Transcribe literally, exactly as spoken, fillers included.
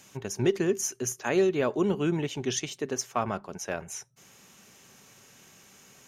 des Mittels ist Teil der unrühmlichen Geschichte des Pharmakonzerns.